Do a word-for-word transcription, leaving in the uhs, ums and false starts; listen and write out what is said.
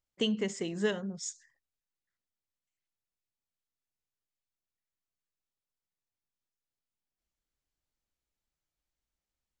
setenta e seis anos?